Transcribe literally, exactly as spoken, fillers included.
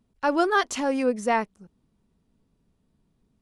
I will not tell you exactly.